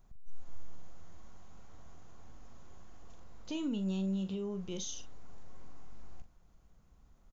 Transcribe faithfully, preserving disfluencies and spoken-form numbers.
ты меня не любишь